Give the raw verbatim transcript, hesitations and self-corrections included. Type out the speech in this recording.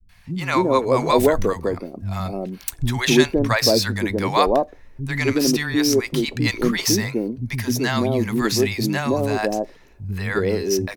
you know, you know a, a welfare, welfare program. program. Um, um, tuition, tuition prices are going to go up. up. They're going to mysteriously keep increasing because now universities know that there is a